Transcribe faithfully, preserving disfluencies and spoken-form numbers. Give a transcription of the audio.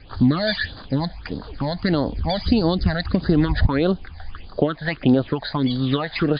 Mas ontem, ontem não, ontem, ontem à noite confirmamos com ele quantas é que tinha. Ele falou que são dezoito